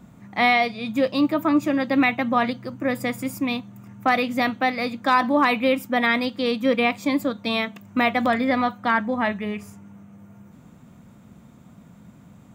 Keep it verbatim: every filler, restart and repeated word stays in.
जो इनका फंक्शन होता है मेटाबॉलिक प्रोसेसेस में। फॉर एग्जांपल कार्बोहाइड्रेट्स बनाने के जो रिएक्शंस होते हैं, मेटाबॉलिज्म ऑफ कार्बोहाइड्रेट्स।